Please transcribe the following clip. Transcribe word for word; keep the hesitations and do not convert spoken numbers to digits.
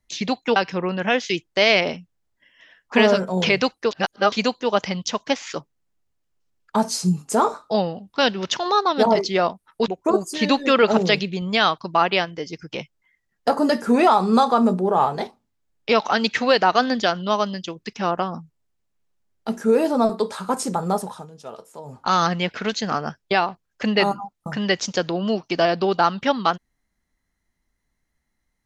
기독교가 결혼을 할 수 있대. 그래서 헐, 어. 개독교, 나, 나 기독교가 된 척 했어. 아, 진짜? 어, 그냥 뭐 척만 야, 하면 되지, 야. 옷 먹고 그렇지. 기독교를 어. 갑자기 믿냐? 그 말이 안 되지, 그게. 야, 근데 교회 안 나가면 뭘 안 해? 야, 아니, 교회 나갔는지 안 나갔는지 어떻게 알아? 아, 교회에서 난 또 다 같이 만나서 가는 줄 알았어. 아, 아니야, 그러진 않아. 야, 근데, 아, 근데 진짜 너무 웃기다. 야, 너 남편